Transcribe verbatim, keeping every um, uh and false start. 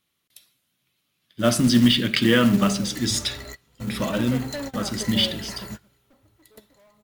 Lassen Sie mich erklären, was es ist, und vor allem, was es nicht ist.